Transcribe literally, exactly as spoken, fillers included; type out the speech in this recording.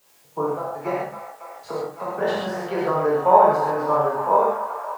pull it up again. So compression is given on the forward, instead is on the forward.